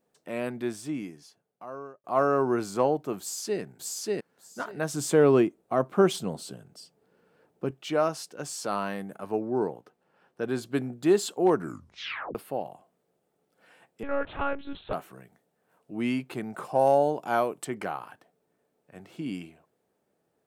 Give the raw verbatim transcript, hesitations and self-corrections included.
and disease are, are a result of sin. Sin. Not necessarily our personal sins, but just a sign of a world that has been disordered by the fall. In our times of suffering, we can call out to God, and He